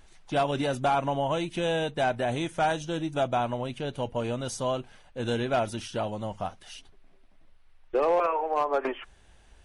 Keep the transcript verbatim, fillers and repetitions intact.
جوادی، از برنامه‌هایی که در دهه فجر دارید و برنامه‌هایی که تا پایان سال اداره ورزش جوانان خواهد داشت. جناب آقا محمدی